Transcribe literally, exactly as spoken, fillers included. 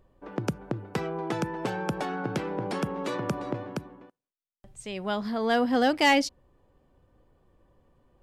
Let's see. Well, hello, hello, guys.